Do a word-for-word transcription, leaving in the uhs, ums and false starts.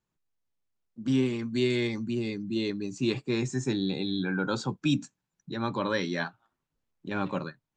Bien, bien, bien, bien, bien. Sí, es que ese es el, el oloroso Pit. Ya me acordé, ya. Ya me acordé.